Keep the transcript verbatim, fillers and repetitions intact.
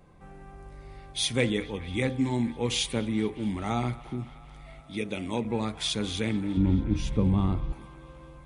Sve je odjednom ostavio u mraku jedan oblak sa zemunom u stomaku.